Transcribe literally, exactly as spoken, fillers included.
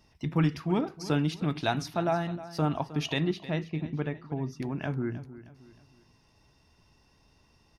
Die Politur soll nicht nur Glanz verleihen, sondern auch Beständigkeit gegenüber der Korrosion erhöhen.